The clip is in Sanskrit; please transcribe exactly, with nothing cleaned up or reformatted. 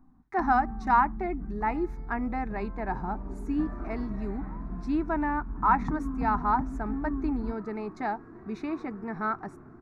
कः chartered life under रैटरः C L you जीवन आश्वस्त्याः सम्पत्तिनियोजने च विशेषज्ञः अस्ति।